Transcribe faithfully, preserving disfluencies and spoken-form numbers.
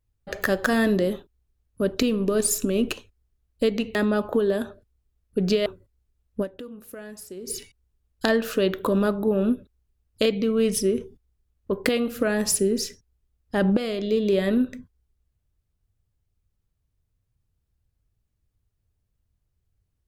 Kakande, Otim Bosmik, Eddie Namakula, Ojero, Watum Francis, Alfred Komagum, Eddie Wizzy, Okeng Francis, Abe Lilian,